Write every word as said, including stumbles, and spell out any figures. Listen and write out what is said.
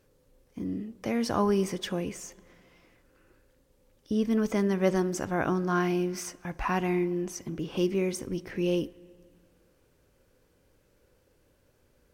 And there's always a choice. Even within the rhythms of our own lives, our patterns and behaviors that we create,